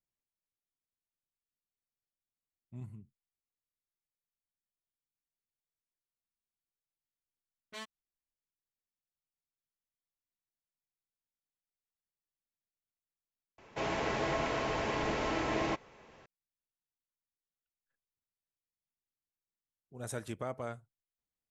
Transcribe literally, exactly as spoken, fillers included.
Ujú. Una salchipapa.